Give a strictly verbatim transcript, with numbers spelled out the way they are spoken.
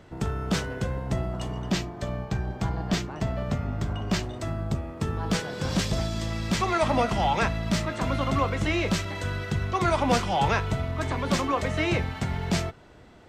ก็มันมาขโมยของอ่ะก็จับมันส่งตำรวจไปสิก็มันมาขโมยของอ่ะก็จับมันส่งตำรวจไปสิ